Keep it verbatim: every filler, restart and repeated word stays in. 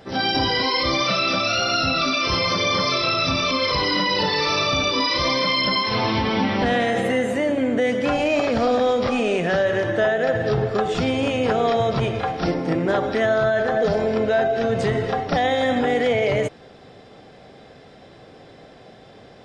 ऐसी जिंदगी होगी, हर तरफ खुशी होगी, इतना प्यार दूंगा तुझे ऐ मेरे